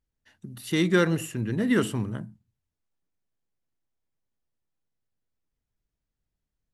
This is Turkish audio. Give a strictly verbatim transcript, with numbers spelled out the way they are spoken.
Şeyi görmüşsündür. Ne diyorsun buna?